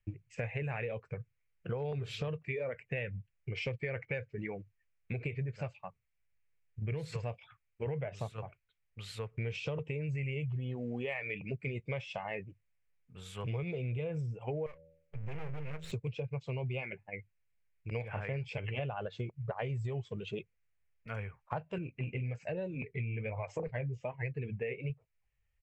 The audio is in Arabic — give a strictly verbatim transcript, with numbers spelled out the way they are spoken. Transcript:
يسهلها عليه اكتر. اللي هو مش شرط يقرا كتاب، مش شرط يقرا كتاب في اليوم، ممكن يبتدي لا، بصفحه، بنص بالظبط، صفحه، بربع صفحه. بالظبط، بالظبط، مش شرط ينزل يجري ويعمل، ممكن يتمشى عادي. بالظبط. المهم انجاز هو بينه وبين نفسه يكون شايف نفسه ان هو بيعمل حاجه، ان هو دي حرفيا حقيقة. شغال على شيء، عايز يوصل لشيء. ايوه. حتى ال- ال- المساله اللي اللي بتعصبني في الحاجات دي الصراحه، الحاجات اللي بتضايقني،